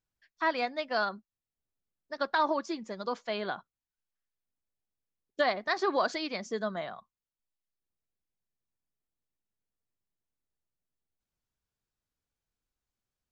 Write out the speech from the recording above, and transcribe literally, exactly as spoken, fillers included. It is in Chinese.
他连那个那个倒后镜整个都飞了。对，但是我是一点事都没有。